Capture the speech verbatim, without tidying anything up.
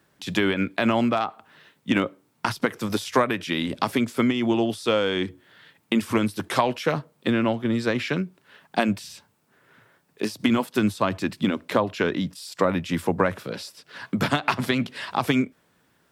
to do. And, and on that, you know, aspect of the strategy, I think for me will also influence the culture in an organization. And it's been often cited, you know, culture eats strategy for breakfast. But I think I think